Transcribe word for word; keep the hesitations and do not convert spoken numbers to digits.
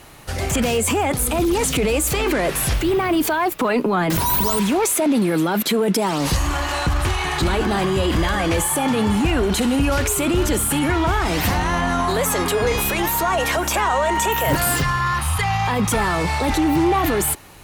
Today's hits and yesterday's favorites. B ninety-five point one. While you're sending your love to Adele, Light ninety-eight point nine is sending you to New York City to see her live. Listen to win free flight, hotel, and tickets. Adele, like you've never seen.